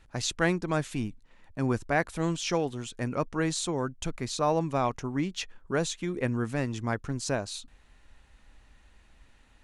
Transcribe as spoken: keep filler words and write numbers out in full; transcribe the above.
I sprang to my feet, and with back-thrown shoulders and upraised sword took a solemn vow to reach, rescue, and revenge my princess.